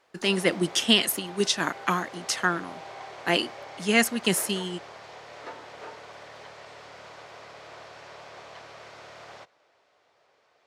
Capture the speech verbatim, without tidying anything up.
the things that we can't see, which are, are eternal. Like, yes, we can see